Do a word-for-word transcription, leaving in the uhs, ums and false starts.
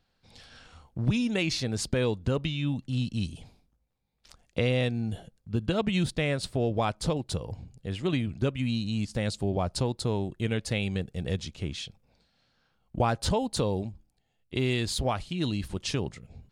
We Nation is spelled W E E. And the W stands for Watoto. It's really W E E stands for Watoto Entertainment and Education. Watoto is Swahili for children.